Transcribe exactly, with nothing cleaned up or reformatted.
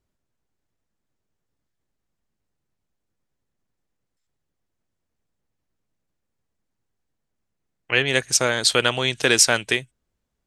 Oye, mira que sa- suena muy interesante.